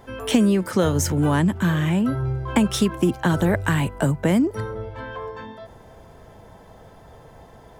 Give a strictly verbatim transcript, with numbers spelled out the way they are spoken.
Can you close one eye and keep the other eye open?